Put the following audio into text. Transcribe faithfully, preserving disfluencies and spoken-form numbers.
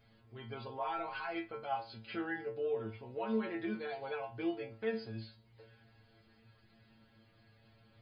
We, there's a lot of hype about securing the borders, but one way to do that without building fences